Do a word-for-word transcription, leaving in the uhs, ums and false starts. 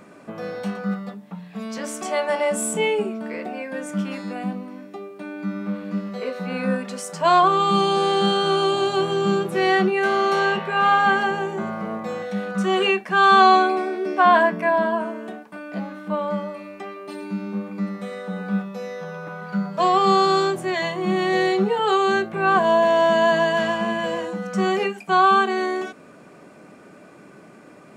Just him and his secret he was keeping. If you just hold in your breath till you come back up in full. Hold in your breath till you thought it